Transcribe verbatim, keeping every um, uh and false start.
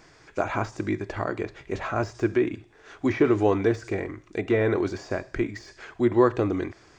That has to be the target. It has to be. We should have won this game. Again, it was a set piece. We'd worked on them in